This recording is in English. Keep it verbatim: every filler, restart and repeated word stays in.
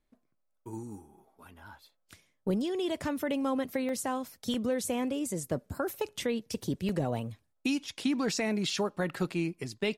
Ooh, why not? When you need a comforting moment for yourself, Keebler Sandies is the perfect treat to keep you going. Each Keebler Sandies shortbread cookie is baked